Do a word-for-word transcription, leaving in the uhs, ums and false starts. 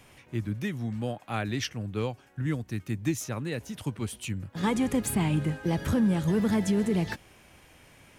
et de dévouement à l'échelon d'or lui ont été décernés à titre posthume. Radio Topside, la première web radio de la